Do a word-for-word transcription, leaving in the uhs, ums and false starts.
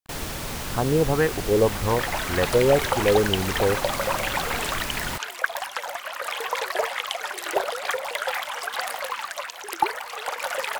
স্থানীয়ভাৱে উপলব্ধ লেটেৰাইট শিলেৰে নিৰ্মিত